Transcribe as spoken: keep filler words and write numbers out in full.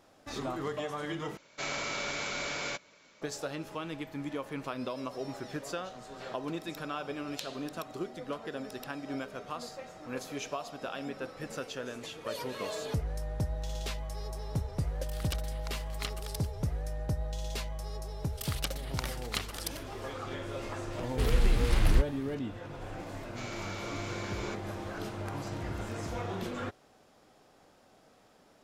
Übergeben mal wieder. Bis dahin, Freunde, gebt dem Video auf jeden Fall einen Daumen nach oben für Pizza. Abonniert den Kanal, wenn ihr noch nicht abonniert habt. Drückt die Glocke, damit ihr kein Video mehr verpasst. Und jetzt viel Spaß mit der ein Meter Pizza Challenge bei Totos. Oh. Ready, ready.